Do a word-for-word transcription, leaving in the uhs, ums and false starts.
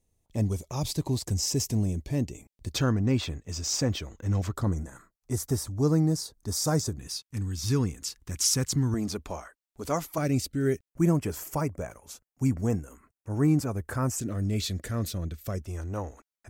And with obstacles consistently impending, determination is essential in overcoming them. It's this willingness, decisiveness, and resilience that sets Marines apart. With our fighting spirit, we don't just fight battles, we win them. Marines are the constant our nation counts on to fight the unknown.